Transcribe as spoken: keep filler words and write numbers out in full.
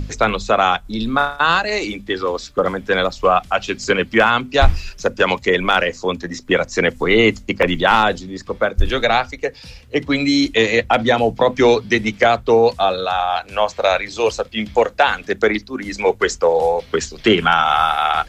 quest'anno sarà il mare, inteso sicuramente nella sua accezione più ampia. Sappiamo che il mare è fonte di ispirazione poetica, di viaggi, di scoperte geografiche, e quindi eh, abbiamo proprio dedicato alla nostra risorsa più importante per il turismo questo, questo tema.